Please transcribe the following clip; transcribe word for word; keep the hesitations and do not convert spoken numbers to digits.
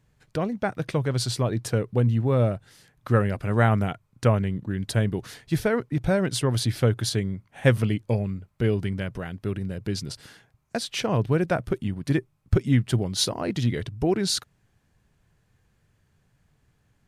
Dialing back the clock ever so slightly to when you were growing up and around that dining room table, your, fer- your parents are obviously focusing heavily on building their brand, building their business. As a child, where did that put you? Did it put you to one side? Did you go to boarding school?